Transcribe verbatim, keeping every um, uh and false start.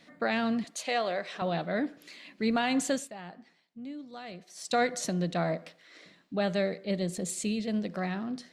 Brown Taylor, however, reminds us that new life starts in the dark, whether it is a seed in the ground,